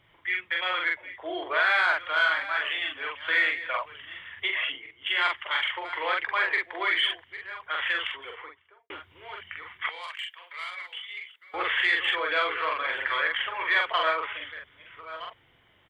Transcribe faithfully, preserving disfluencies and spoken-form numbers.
não tem nada a ver com Cuba. Ah, tá, imagino, eu sei e tal. Enfim, tinha a parte folclórica, mas depois a censura foi tão muito forte, tão brava, que você, se olhar os jornais daquela época, você não vê a palavra sem